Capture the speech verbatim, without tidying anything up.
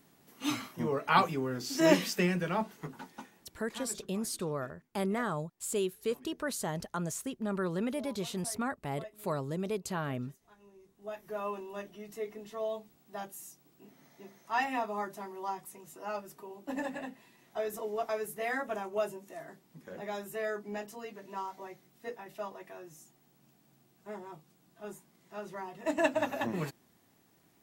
You were out. You were asleep standing up. It's purchased in-store. And now, save fifty percent on the Sleep Number limited edition smart bed for a limited time. Let go and let you take control. That's, I have a hard time relaxing, so that was cool. I was I was there, but I wasn't there. Okay. Like I was there mentally, but not like fit. I felt like I was, I don't know. I was I was rad.